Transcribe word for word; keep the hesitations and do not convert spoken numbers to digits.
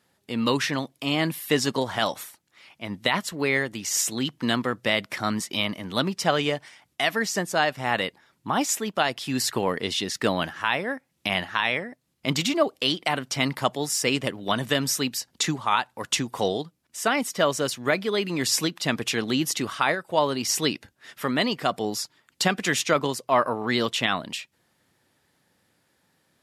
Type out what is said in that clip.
emotional, and physical health. And that's where the Sleep Number bed comes in. And let me tell you, ever since I've had it, my sleep I Q score is just going higher and higher. And did you know eight out of ten couples say that one of them sleeps too hot or too cold? Science tells us regulating your sleep temperature leads to higher quality sleep. For many couples, temperature struggles are a real challenge.